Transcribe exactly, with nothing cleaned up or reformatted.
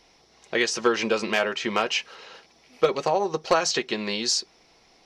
I guess the version doesn't matter too much. But with all of the plastic in these,